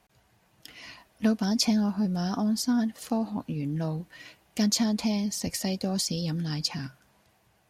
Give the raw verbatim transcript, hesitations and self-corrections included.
老闆請我去馬鞍山科學園路間餐廳食西多士飲奶茶